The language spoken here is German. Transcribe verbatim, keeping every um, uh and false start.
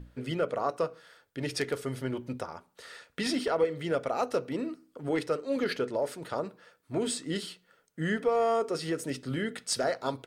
Wiener Prater bin ich circa fünf Minuten da. Bis ich aber im Wiener Prater bin, wo ich dann ungestört laufen kann, muss ich über, dass ich jetzt nicht lüge, zwei Ampeln